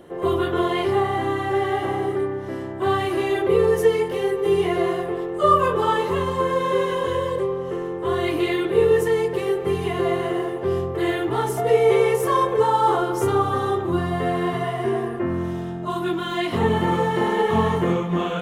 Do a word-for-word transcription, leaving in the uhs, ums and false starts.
Over my head, I hear music in the air. Over my head, I hear music in the air. There must be some love somewhere. Over my head. Over my